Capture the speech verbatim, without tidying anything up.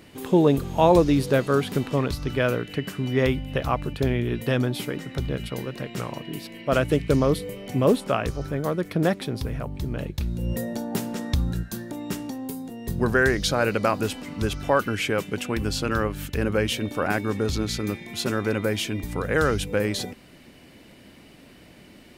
pulling all of these diverse components together to create the opportunity to demonstrate the potential of the technologies. But I think the most, most valuable thing are the connections they help you make. We're very excited about this, this partnership between the Center of Innovation for Agribusiness and the Center of Innovation for Aerospace.